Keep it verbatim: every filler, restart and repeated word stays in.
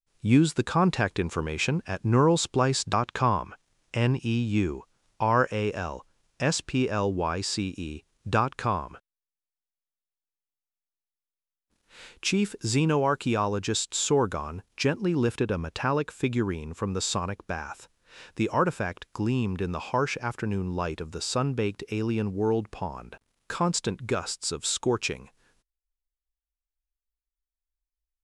Use the contact information at neural splice dot com, N E U R A L S P L Y C E dot com. Chief xenoarchaeologist Sorgon gently lifted a metallic figurine from the sonic bath. The artifact gleamed in the harsh afternoon light of the sun-baked alien world pond. Constant gusts of scorching,